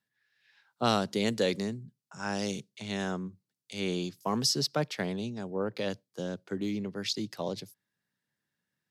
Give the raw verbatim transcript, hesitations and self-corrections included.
Uh, Dan Degnan. I am a pharmacist by training. I work at the Purdue University College of